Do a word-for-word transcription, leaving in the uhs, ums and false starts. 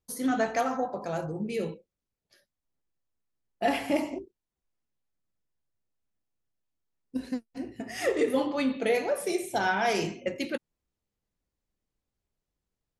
cima daquela roupa que ela dormiu. E vão para o emprego assim, sai. É tipo